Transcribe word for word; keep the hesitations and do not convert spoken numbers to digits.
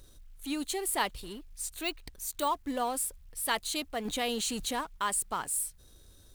फ्युचरसाठी strict stop loss सातशे पंच्याऐंशीच्या आसपास.